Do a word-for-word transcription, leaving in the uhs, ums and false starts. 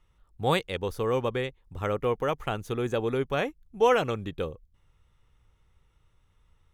মই এবছৰৰ বাবে ভাৰতৰ পৰা ফ্ৰান্সলৈ যাবলৈ পাই বৰ আনন্দিত।